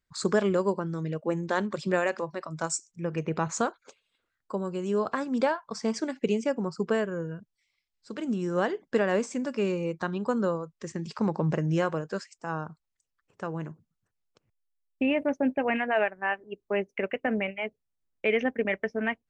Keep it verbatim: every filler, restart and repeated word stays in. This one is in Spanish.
súper loco cuando me lo cuentan. Por ejemplo, ahora que vos me contás lo que te pasa, como que digo, ay, mira, o sea, es una experiencia como súper, súper individual, pero a la vez siento que también cuando te sentís como comprendida por otros está, está bueno. Sí, es bastante bueno, la verdad, y pues creo que también es, eres la primera persona